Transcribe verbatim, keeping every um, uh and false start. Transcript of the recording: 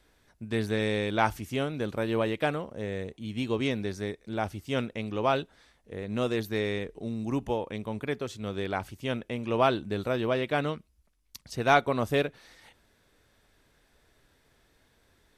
desde la afición del Rayo Vallecano, eh, y digo bien, desde la afición en global, eh, no desde un grupo en concreto, sino de la afición en global del Rayo Vallecano, se da a conocer